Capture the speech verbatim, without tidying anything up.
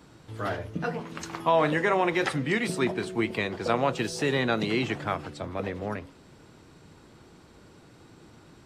Friday. Okay. Oh, and you're going to want to get some beauty sleep this weekend, because I want you to sit in on the Asia conference on Monday morning.